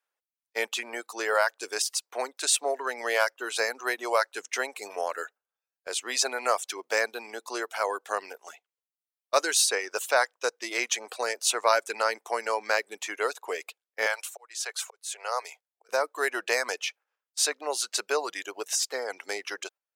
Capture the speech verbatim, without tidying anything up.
Anti-nuclear activists point to smoldering reactors and radioactive drinking water as reason enough to abandon nuclear power permanently. Others say the fact that the aging plant survived a nine point oh magnitude earthquake and forty-six foot tsunami without greater damage signals its ability to withstand major disasters.